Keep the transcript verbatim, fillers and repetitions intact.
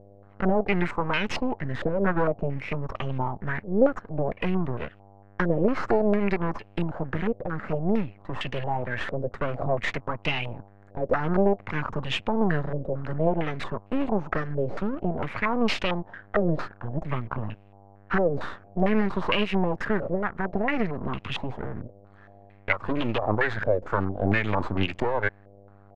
En ook in de formatie en de samenwerking ging het allemaal maar net door één deur. Analisten noemden het in gebrek aan chemie tussen de leiders van de twee grootste partijen. Uiteindelijk brachten de spanningen rondom de Nederlandse Oeruzgan-missie in Afghanistan alles aan het wankelen. Hans, neem ons eens even mee terug. Waar, waar draaide het nou precies om? Ja, het ging om de aanwezigheid van Nederlandse militairen